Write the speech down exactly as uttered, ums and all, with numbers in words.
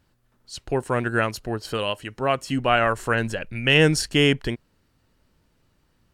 Support for Underground Sports Philadelphia brought to you by our friends at Manscaped. And